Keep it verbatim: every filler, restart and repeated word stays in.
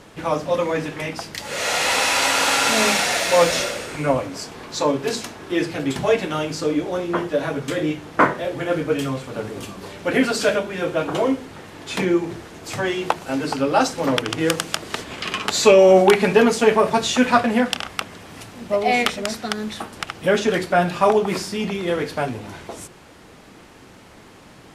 because otherwise it makes too much noise. So this is can be quite annoying, so you only need to have it ready when everybody knows what they're doing. But here's a setup. We have got one, two, three, and this is the last one over here. So we can demonstrate what, what should happen here. The air should expand. Air should expand. How will we see the air expanding?